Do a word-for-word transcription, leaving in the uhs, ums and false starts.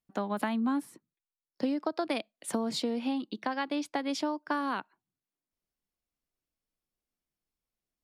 りがとうございます。ということで、総集編いかがでしたでしょうか。